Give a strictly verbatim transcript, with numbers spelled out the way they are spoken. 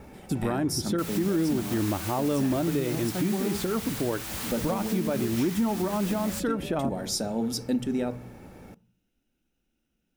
This is Brian from Surf Guru with your Mahalo Monday and Tuesday Surf Report, brought to you by the original Ron Jon Surf Shop. To ourselves and to the out.